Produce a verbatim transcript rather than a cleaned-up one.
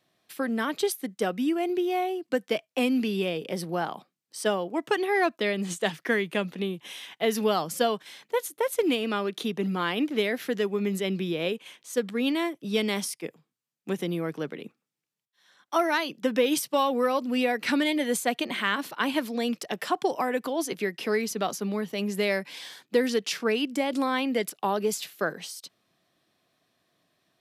for not just the W N B A, but the N B A as well. So we're putting her up there in the Steph Curry company as well. So that's that's a name I would keep in mind there for the women's N B A, Sabrina Ionescu with the New York Liberty. All right, the baseball world, we are coming into the second half. I have linked a couple articles if you're curious about some more things there. There's a trade deadline that's August first.